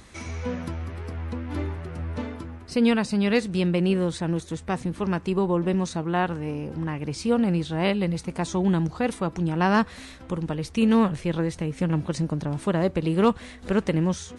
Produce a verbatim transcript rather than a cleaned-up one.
Señoras, señores, bienvenidos a nuestro espacio informativo. Volvemos a hablar de una agresión en Israel. En este caso, una mujer fue apuñalada por un palestino. Al cierre de esta edición, la mujer se encontraba fuera de peligro, pero tenemos